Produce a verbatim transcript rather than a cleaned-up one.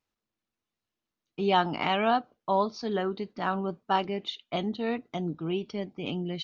A young Arab, also loaded down with baggage, entered and greeted the English